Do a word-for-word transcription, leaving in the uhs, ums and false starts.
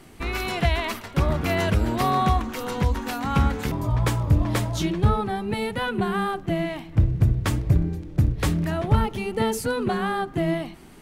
血の涙まで乾き出すまで